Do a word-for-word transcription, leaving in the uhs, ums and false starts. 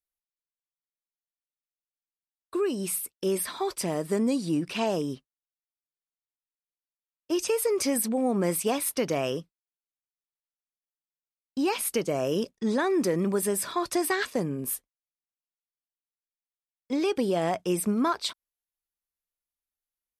Greece is hotter than the U K. It isn't as warm as yesterday. Yesterday, London was as hot as Athens. Libya is much